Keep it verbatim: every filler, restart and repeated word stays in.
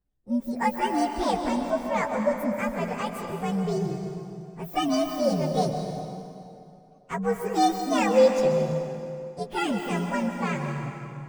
Nti ɔsane pie kwan foforɔ a ɔbɛtum afa do akye mpan bi. Ɔsane fii no de. Abosome esi a wɔatwam. Ika nsɛmpɔ nsa.